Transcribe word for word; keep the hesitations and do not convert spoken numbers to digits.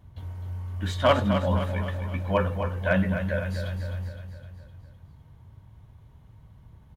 To start a new outfit, we called upon the Dialing Dynasty.